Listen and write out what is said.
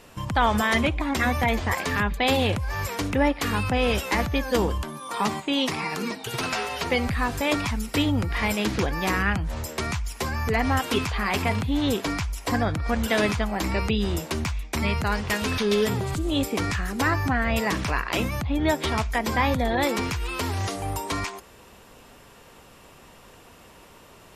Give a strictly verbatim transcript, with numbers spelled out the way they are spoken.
ต่อมาด้วยการเอาใจใส่คาเฟ่ด้วยคาเฟ่ Attitude Coffee Camp เป็นคาเฟ่แคมปิ้งภายในสวนยางและมาปิดท้ายกันที่ถนนคนเดินจังหวัดกระบี่ในตอนกลางคืนที่มีสินค้ามากมายหลากหลายให้เลือกช็อปกันได้เลย